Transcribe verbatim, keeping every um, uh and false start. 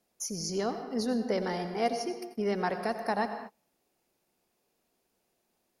L'escissió és un tema enèrgic i de marcat caràcter.